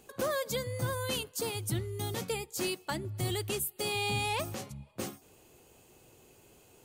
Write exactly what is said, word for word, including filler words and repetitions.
జున్ను ఇచ్చే జున్నును తెచ్చి పంతులుకిస్తే